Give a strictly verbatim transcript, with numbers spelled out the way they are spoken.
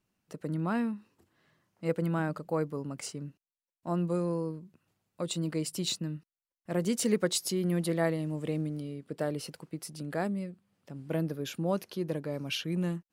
Это понимаю. Я понимаю, какой был Максим. Он был очень эгоистичным. Родители почти не уделяли ему времени и пытались откупиться деньгами. Там брендовые шмотки, дорогая машина.